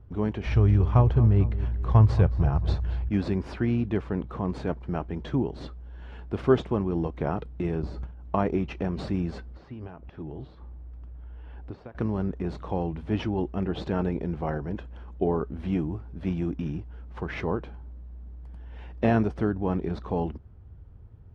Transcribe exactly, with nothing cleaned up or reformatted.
I'm going to show you how to make concept maps using three different concept mapping tools. The first one we'll look at is I H M C's C MAP tools. The second one is called Visual Understanding Environment, or VUE, V U E for short. And the third one is called